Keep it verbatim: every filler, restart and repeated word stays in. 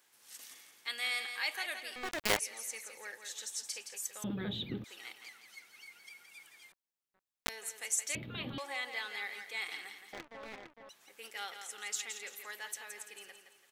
And then I thought it would be easiest, and we'll see if it works, just to take this foam brush and clean it. Because if I stick my whole hand down there again, I think I'll, because when I was trying to do it before, that's how I was getting the